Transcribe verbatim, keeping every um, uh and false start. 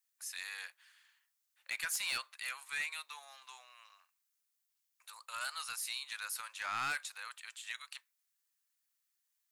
Você... É que assim, eu, eu venho de um, de um, de um anos assim, direção de arte, daí eu, eu te digo que